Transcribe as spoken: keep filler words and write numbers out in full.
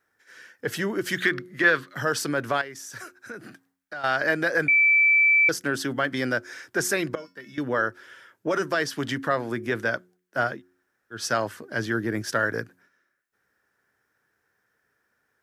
If you if you could give her some advice, uh, and and listeners who might be in the, the same boat that you were, what advice would you probably give that uh, yourself as you're getting started?